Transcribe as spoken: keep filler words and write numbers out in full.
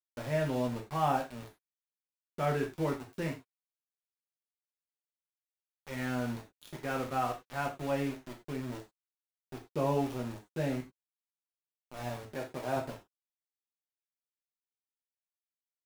the handle on the pot and started toward the sink. And she got about halfway between the, the stove and the sink, and guess what happened?